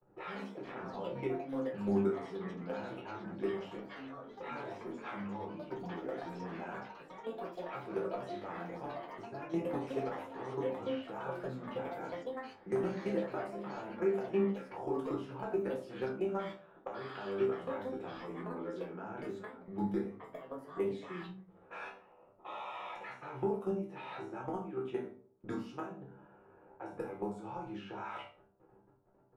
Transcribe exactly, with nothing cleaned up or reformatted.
ترس تنهایی که مناسب مرگ هم داشته، ترس تنهایی که مناسب مرگ افراد از محله ها این پشت رفتار رو پیشرفت میکردن. یعنی خیلی از فرقی از این خودکشی ها به دست جمعی هم برای خرابه بر ترس تنهایی مناسب مرگ بوده. تصور کنید زمانی رو که دشمن از دروازه های شهر